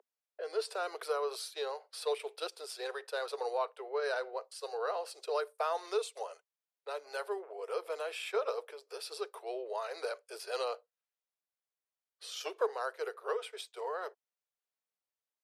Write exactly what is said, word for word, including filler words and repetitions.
And this time, because I was, you know, social distancing, every time someone walked away, I went somewhere else until I found this one. And I never would have, and I should have, because this is a cool wine that is in a supermarket, a grocery store,